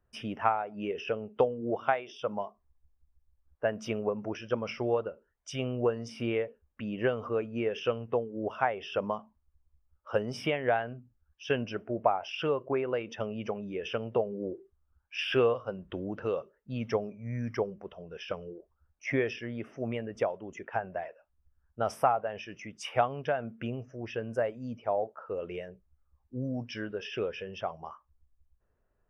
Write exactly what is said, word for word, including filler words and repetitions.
其他野生动物害什么。但经文不是这么说的，经文写比任何野生动物害什么。很显然，甚至不把蛇归类成一种野生动物。蛇很独特，一种与众不同的生物，确实以负面的角度去看待的。那撒旦是去强占并附身在一条可怜无知的蛇身上吗？